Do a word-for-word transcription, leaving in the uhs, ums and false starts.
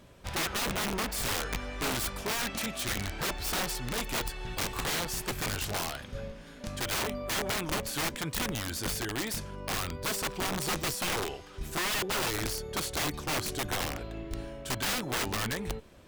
The Urban Elixir is clear teaching helps us make it across the finish line. Today, Erwin Lutzer continues the series on disciplines of the soul, four ways to stay close to God. Today we're learning